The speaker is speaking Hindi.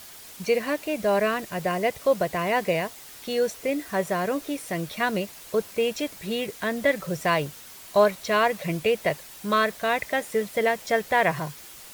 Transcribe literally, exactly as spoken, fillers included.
जिरह के दौरान अदालत को बताया गया कि उस दिन हजारों की संख्या में उत्तेजित भीड़ अंदर घुस आई और चार घंटे तक मारकाट का सिलसिला चलता रहा।